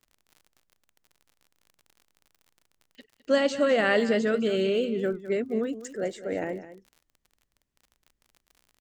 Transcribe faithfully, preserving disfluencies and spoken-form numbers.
Clash Royale, já joguei, joguei muito Clash Royale.